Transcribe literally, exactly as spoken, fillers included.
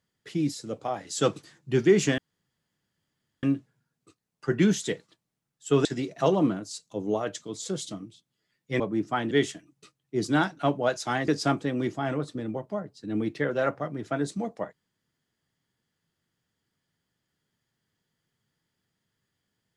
piece of the pie. So division produced it. So to the elements of logical systems in what we find division is not what science is something we find what's made of more parts. And then we tear that apart and we find it's more parts.